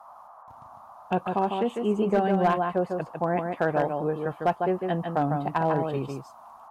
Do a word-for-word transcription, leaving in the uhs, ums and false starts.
A cautious, easygoing, lactose-abhorrent turtle who is reflective and prone to allergies.